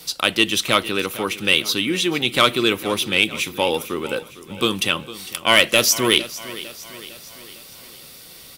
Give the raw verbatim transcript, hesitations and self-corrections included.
I did just calculate a forced mate. So usually when you calculate a forced mate, you should follow through with it. Boomtown. All right, that's three.